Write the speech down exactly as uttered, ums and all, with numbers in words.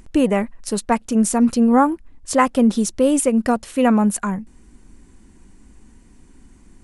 Peter, suspecting something wrong, slackened his pace and caught Philemon's arm.